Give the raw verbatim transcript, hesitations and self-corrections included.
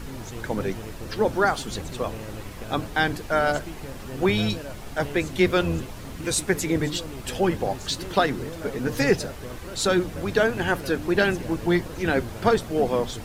comedy. Rob Rouse was in as well. Um, and uh, we have been given the Spitting Image toy box to play with, but in the theatre. So we don't have to, we don't, we, you know, post-Warhorse,